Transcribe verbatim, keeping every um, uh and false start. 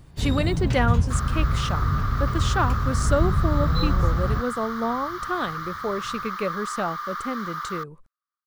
She went into Downes's cake shop, but the shop was so full of people that it was a long time before she could get herself attended to.